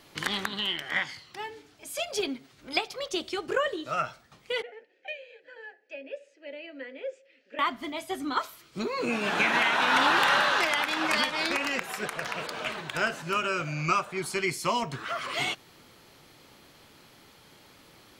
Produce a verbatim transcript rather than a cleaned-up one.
um, St. John, let me take your brolly. Ah. Dennis, where are your manners? Grab Vanessa's muff. Mm. Dennis, that's not a muff, you silly sod.